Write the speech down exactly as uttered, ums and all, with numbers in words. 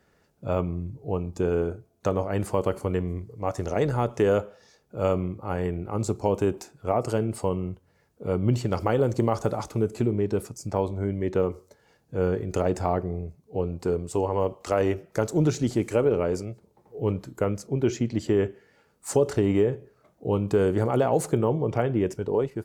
Ähm, und äh, dann noch ein Vortrag von dem Martin Reinhardt, der ähm, ein unsupported Radrennen von äh, München nach Mailand gemacht hat, achthundert Kilometer, vierzehntausend Höhenmeter äh, in drei Tagen. Und ähm, so haben wir drei ganz unterschiedliche Gravelreisen und ganz unterschiedliche Vorträge. Und äh, wir haben alle aufgenommen und teilen die jetzt mit euch. Wir